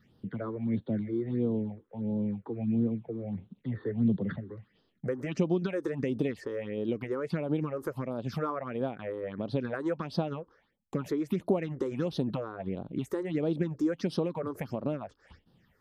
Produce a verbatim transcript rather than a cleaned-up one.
pero como Movistar Líder o, o como muy como en segundo, por ejemplo. veintiocho puntos de treinta y tres, eh, lo que lleváis ahora mismo en once jornadas, es una barbaridad. Eh, Marcel, el año pasado conseguisteis cuarenta y dos en toda la liga y este año lleváis veintiocho solo con once jornadas.